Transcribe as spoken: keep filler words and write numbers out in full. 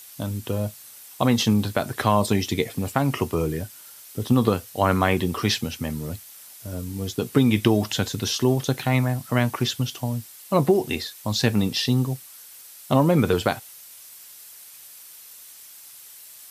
And uh, I mentioned about the cards I used to get from the fan club earlier, but another Iron Maiden Christmas memory um, was that Bring Your Daughter to the Slaughter came out around Christmas time. And I bought this on seven inch single. And I remember there was about